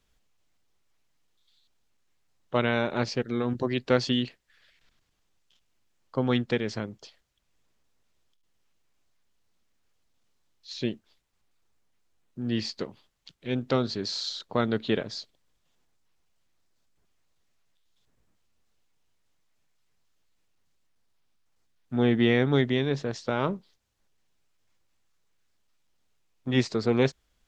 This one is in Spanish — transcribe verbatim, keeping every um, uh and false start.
para hacerlo un poquito así como interesante. Sí, listo. Entonces, cuando quieras. Muy bien, muy bien, esa está. Listo, solo es.